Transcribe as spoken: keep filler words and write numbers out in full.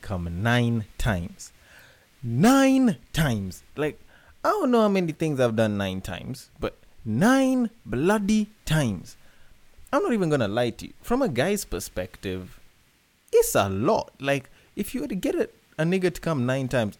come nine times. Nine times. Like, I don't know how many things I've done nine times, but nine bloody times. I'm not even gonna lie to you. From a guy's perspective, it's a lot. Like, if you were to get a, a nigga to come nine times,